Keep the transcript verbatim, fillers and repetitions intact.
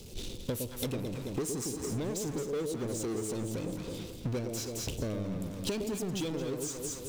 Again, this is, Marison is also going to say the same thing, that um, Kemptism generates